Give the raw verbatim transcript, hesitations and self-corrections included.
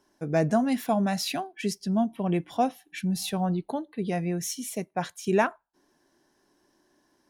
Bah, dans mes formations, justement pour les profs, je me suis rendu compte qu'il y avait aussi cette partie-là.